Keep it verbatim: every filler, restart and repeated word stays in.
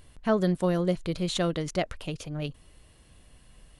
Heldenfoyle lifted his shoulders deprecatingly.